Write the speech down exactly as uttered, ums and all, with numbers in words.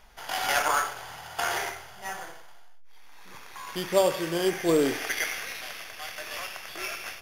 Never. Never. Can you tell us your name, please?